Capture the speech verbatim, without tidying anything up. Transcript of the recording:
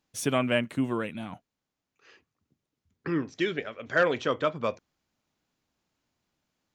sit on Vancouver right now. Excuse me, I'm apparently choked up about